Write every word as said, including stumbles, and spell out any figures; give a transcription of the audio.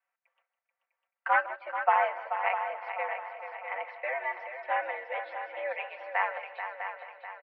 Cognitive bias affects experience, and experiments examine which theory is valid.